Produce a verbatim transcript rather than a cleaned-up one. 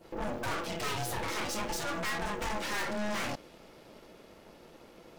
หมู่บ้านที่ใกล้ที่สุดนะคะที่ฉันไปชมบ้านรถเดินทางใหม่